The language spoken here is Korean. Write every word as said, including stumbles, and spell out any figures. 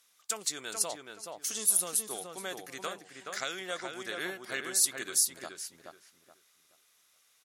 확정 지으면서, 지으면서 추신수 선수도 꿈에 그리던 가을 야구 무대를 밟을 수 있게 됐습니다.